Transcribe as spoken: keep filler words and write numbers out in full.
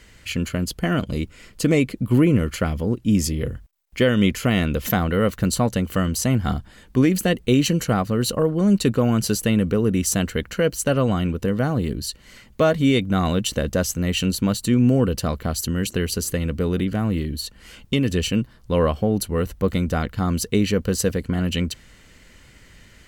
transparently to make greener travel easier. Jeremy Tran, the founder of consulting firm Senha, believes that Asian travelers are willing to go on sustainability-centric trips that align with their values. But he acknowledged that destinations must do more to tell customers their sustainability values. In addition, Laura Holdsworth, Booking dot com's Asia-Pacific managing